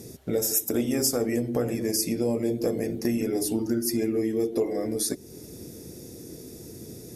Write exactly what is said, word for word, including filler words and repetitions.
Las estrellas habían palidecido lentamente y el azul del cielo iba tornándose